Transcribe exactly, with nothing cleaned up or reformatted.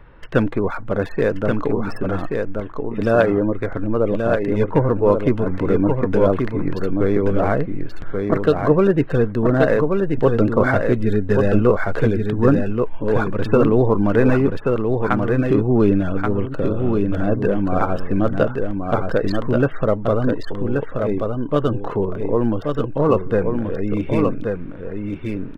sistamkii waxbarasho ee dalka u dhisnaa ee dalka u ilaa iyo markii xornimada la qaatay iyo ka horba waa kii burburay markii dagaalkii Suufiyo dhacay marka goboladii kala duwanaa ee wadanka waxaa ka jiray dadaallo kala duwan oo waxbarashada lagu horumarinayo waxbarashada lagu horumarinayo ugu weynaa gobolka ugu weynaa ama caasimada ama iskuulo fara badan iskuulo fara badan badankooda almost all of them all of them yihiin